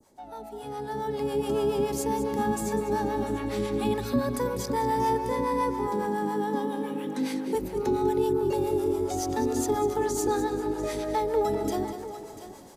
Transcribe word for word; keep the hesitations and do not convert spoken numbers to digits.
Of yellow leaves and gossamer in autumn's weather, with morning mist and silver sun and winter